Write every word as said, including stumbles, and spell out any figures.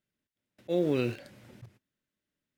all